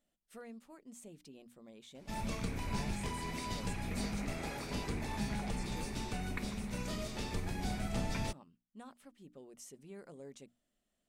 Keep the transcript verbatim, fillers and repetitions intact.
For important safety information, not for people with severe allergic